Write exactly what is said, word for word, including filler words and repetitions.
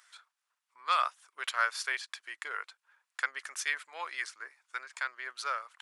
Mirth, which I have stated to be good, can be conceived more easily than it can be observed.